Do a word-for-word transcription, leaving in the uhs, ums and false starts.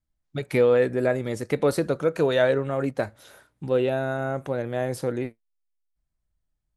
Me quedo desde el anime ese, que por cierto, creo que voy a ver una ahorita. Voy a ponerme a eso.